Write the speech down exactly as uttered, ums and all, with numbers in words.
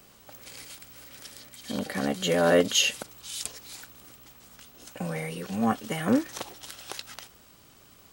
and kind of judge where you want them.